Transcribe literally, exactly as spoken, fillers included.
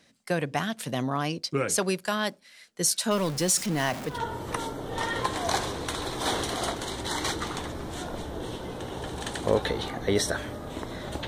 go to bat for them, right? Right. So we've got this total disconnect between... Ok, ahí está.